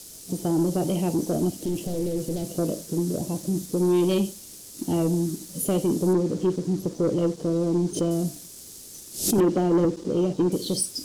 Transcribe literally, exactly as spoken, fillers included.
the farmers, like they haven't got enough control over their products and what happens to them really. Um, so I think the more that people can support local and uh, you know, buy locally, I think it's just